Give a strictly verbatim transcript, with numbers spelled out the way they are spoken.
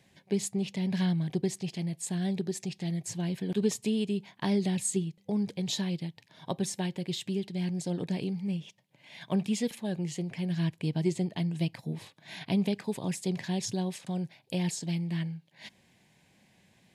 bist nicht dein Drama, du bist nicht deine Zahlen, du bist nicht deine Zweifel. Du bist die, die all das sieht und entscheidet, ob es weiter gespielt werden soll oder eben nicht. Und diese Folgen sind kein Ratgeber, sie sind ein Weckruf. Ein Weckruf aus dem Kreislauf von erst wenn dann.